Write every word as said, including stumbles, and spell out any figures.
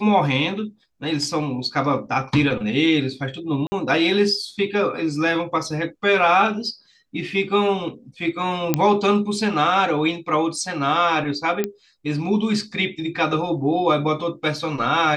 morrendo, né? Eles são, os cabas atiram neles, faz tudo no mundo. Aí eles ficam, eles levam para ser recuperados e ficam, ficam voltando para o cenário ou indo para outro cenário, sabe? Eles mudam o script de cada robô, aí botam outro personagem.